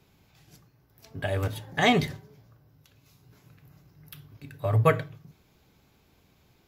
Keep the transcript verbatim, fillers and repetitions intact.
diverge and orbit